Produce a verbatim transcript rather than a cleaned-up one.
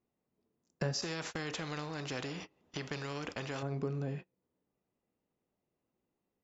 S A F Ferry Terminal and Jetty, Eben Road and Jalan Boon Lay.